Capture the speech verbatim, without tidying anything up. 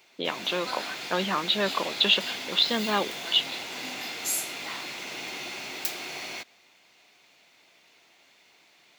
养这个狗，然后养这个狗就是我现在我